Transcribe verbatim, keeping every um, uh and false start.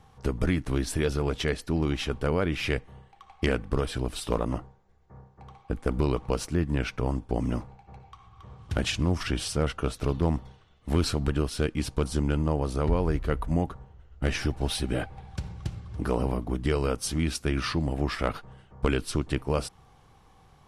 то бритвой срезала часть туловища товарища и отбросила в сторону. Это было последнее, что он помнил. Очнувшись, Сашка с трудом высвободился из-под земляного завала и как мог ощупал себя. Голова гудела от свиста и шума в ушах, по лицу текла